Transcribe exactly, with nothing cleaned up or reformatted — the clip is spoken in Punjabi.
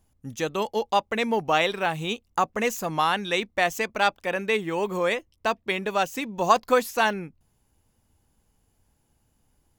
ਜਦੋਂ ਉਹ ਆਪਣੇ ਮੋਬਾਈਲ ਰਾਹੀਂ ਆਪਣੇ ਸਮਾਨ ਲਈ ਪੈਸੇ ਪ੍ਰਾਪਤ ਕਰਨ ਦੇ ਯੋਗ ਹੋਏ ਤਾਂ ਪਿੰਡ ਵਾਸੀ ਬਹੁਤ ਖੁਸ਼ ਸਨ।